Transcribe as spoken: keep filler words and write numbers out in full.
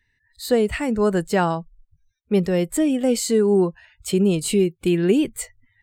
睡太多的觉。面对这一类事物，请你去 delete